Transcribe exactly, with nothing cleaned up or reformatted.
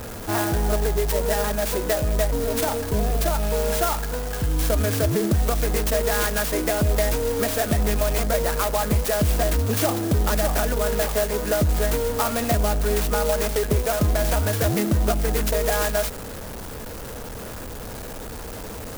Buffy the Dana, sit down there. Stop, stop, stop. So me say fi Buffy the Dana, sit down there. Me say make the money brother, I want me just say stop. And that alone make you live love say. I me never preach my money fi the gun. So me say fi Buffy the Dana.